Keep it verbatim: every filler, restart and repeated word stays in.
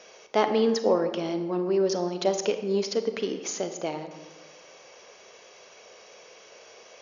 That means war again, when we was only just getting used to the peace, says Dad.